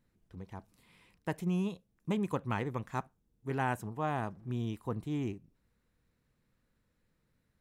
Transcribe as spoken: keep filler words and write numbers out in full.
ถูกไหมครับแต่ทีนี้ไม่มีกฎหมายไปบังคับเวลาสมมติว่ามีคนที่